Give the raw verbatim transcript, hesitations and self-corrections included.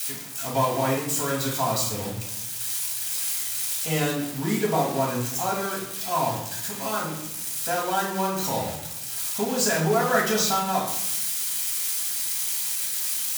about Whiting Forensic Hospital and read about what an utter, oh, come on, that line one call. Who was that? Whoever I just hung up.